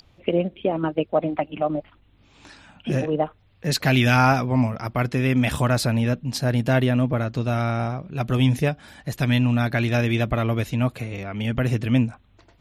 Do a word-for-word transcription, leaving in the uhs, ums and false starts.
diferencia más de cuarenta kilómetros. Sin eh, cuidado. Es calidad, vamos, aparte de mejora sanidad, sanitaria, ¿no?, para toda la provincia, es también una calidad de vida para los vecinos que a mí me parece tremenda.